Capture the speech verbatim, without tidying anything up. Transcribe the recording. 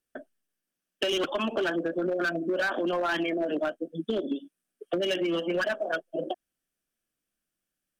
Te digo, ¿cómo con la situación de una aventura uno va a madrugar sus estudios? Entonces les digo, si van a para